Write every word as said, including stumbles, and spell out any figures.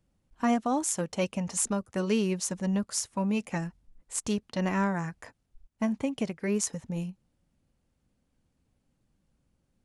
I have also taken to smoke the leaves of the Nux vomica, steeped in arak, and think it agrees with me.